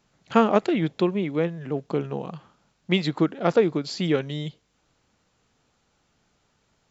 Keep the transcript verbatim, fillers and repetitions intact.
!huh! I thought you told me you went local no ah means you could I thought you could see your knee